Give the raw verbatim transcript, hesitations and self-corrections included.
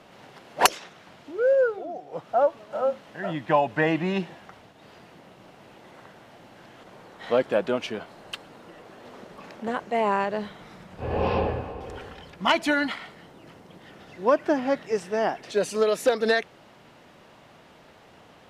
Woo! Oh, oh, there oh. you go, baby. Like that, don't you? Not bad. My turn. What the heck is that? Just a little something that...